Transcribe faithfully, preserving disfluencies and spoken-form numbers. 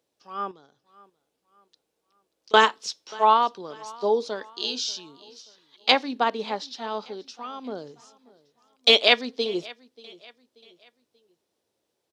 trauma. That's problems. Those are issues. Everybody has childhood traumas. And everything is